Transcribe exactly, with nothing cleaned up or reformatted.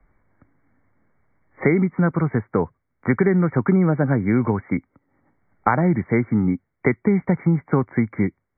精密なプロセスと熟練の職人技が融合し、あらゆる製品に徹底した品質を追求。